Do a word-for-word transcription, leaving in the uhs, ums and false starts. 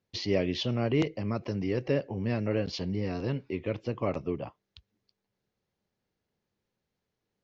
Polizia-gizonari ematen diete umea noren senidea den ikertzeko ardura.